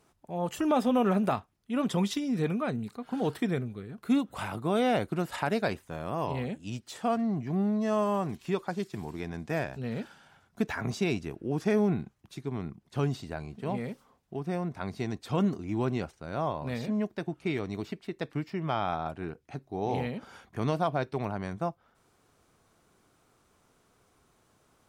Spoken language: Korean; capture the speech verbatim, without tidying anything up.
어, 출마 선언을 한다. 이러면 정치인이 되는 거 아닙니까? 그럼 어떻게 되는 거예요? 그 과거에 그런 사례가 있어요. 예. 이천육 년 기억하실지 모르겠는데 네. 그 당시에 이제 오세훈 지금은 전 시장이죠. 예. 오세훈 당시에는 전 의원이었어요. 네. 십육 대 국회의원이고 십칠 대 불출마를 했고 예. 변호사 활동을 하면서